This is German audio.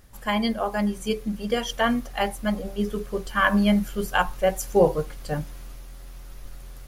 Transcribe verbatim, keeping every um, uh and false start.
keinen organisierten Widerstand, als man in Mesopotamien flussabwärts vorrückte.